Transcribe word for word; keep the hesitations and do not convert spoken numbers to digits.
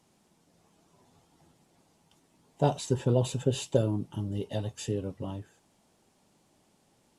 That's the philosopher's stone and the elixir of life.